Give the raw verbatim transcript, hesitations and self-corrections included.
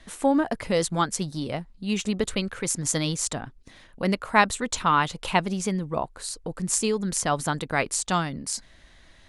Former occurs once a year, usually between Christmas and Easter, when the crabs retire to cavities in the rocks or conceal themselves under great stones.